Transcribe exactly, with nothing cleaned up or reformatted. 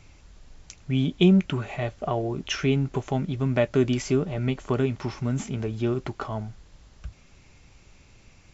we aim to have our train perform even better this year and make further improvements in the years to come